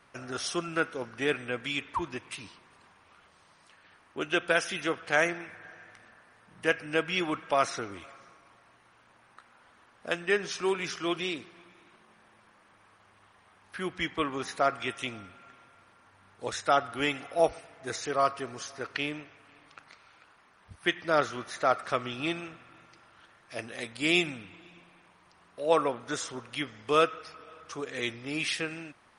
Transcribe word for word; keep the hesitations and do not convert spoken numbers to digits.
and the sunnat of their Nabi to the T. With the passage of time, that Nabi would pass away. And then slowly, slowly, few people will start getting or start going off the Sirat-e-Mustaqim. Fitnas would start coming in, and again, all of this would give birth to a nation